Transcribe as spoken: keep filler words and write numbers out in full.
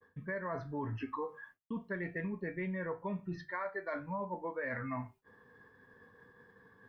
Nell'impero asburgico tutte le tenute vennero confiscate dal nuovo governo.